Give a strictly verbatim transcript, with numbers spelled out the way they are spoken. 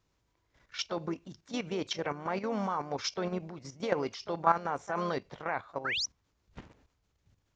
Чтобы идти вечером мою маму что-нибудь сделать, чтобы она со мной трахалась.